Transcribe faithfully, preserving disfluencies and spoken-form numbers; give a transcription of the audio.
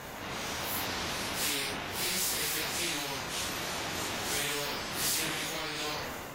es efectivo, pero siempre y cuando